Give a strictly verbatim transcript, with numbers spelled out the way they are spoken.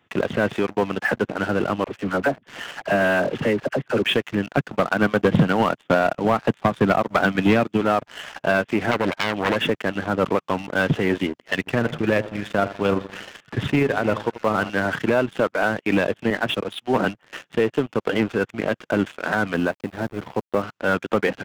الأساسي وربما نتحدث عن هذا الأمر فيما بعد آه سيتأثر بشكل أكبر على مدى سنوات. فواحد فاصلة أربعة مليار دولار آه في هذا العام، ولا شك أن هذا الرقم آه سيزيد. يعني كانت ولاية نيو ساوث ويلز تسير على خطة أنها خلال سبعة إلى اثني عشر أسبوعا سيتم تطعيم ثلاثمائة ألف عامل، لكن هذه الخطة بطبيعة